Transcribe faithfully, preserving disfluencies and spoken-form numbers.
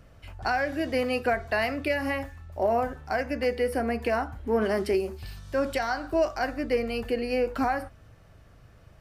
अर्घ देने का टाइम क्या है और अर्घ देते समय क्या बोलना चाहिए। तो चाँद को अर्घ देने के लिए खास